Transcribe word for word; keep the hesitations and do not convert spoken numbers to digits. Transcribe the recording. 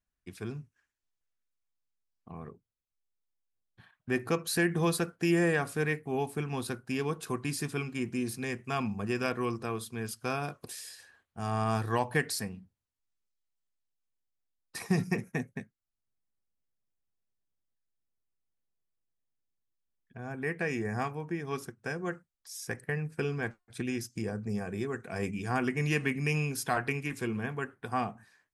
की फिल्म। और wake up set हो सकती है, या फिर एक वो फिल्म हो सकती है, वो छोटी सी फिल्म की थी, इसने इतना मजेदार रोल था उसमें इसका, आ, रॉकेट सिंह। हाँ लेट आई है, हाँ वो भी हो सकता है, बट सेकंड फिल्म एक्चुअली इसकी याद नहीं आ रही है, बट आएगी हाँ। लेकिन ये बिगनिंग स्टार्टिंग की फिल्म है, बट हाँ